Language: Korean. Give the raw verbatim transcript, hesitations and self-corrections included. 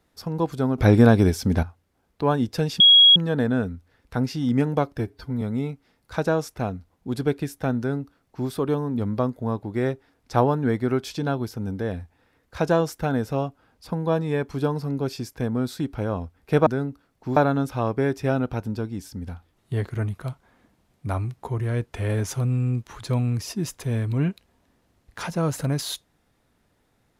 선거 부정을 발견하게 됐습니다. 또한 이천십 년에는 당시 이명박 대통령이 카자흐스탄, 우즈베키스탄 등 구소련 연방공화국의 자원 외교를 추진하고 있었는데 카자흐스탄에서 선관위의 부정선거 시스템을 수입하여 개발 등 구라는 사업에 제안을 받은 적이 있습니다. 예, 그러니까 남코리아의 대선 부정 시스템을 카자흐스탄에 수,